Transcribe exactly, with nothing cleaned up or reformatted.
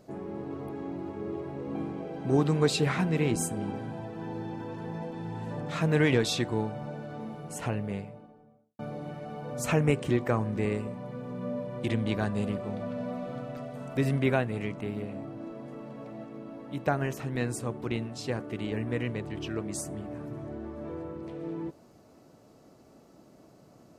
모든 것이 하늘에 있습니다. 하늘을 여시고 삶의 삶의 길 가운데 이른 비가 내리고 늦은 비가 내릴 때에 이 땅을 살면서 뿌린 씨앗들이 열매를 맺을 줄로 믿습니다.